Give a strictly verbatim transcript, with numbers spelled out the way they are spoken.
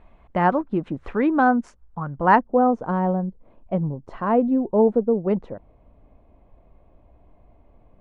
That'll give you three months on Blackwell's Island and will tide you over the winter.